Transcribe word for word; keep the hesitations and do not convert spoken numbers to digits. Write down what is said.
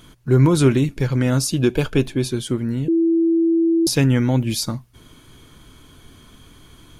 Le mausolée permet ainsi de perpétuer ce souvenir et l'enseignement du saint.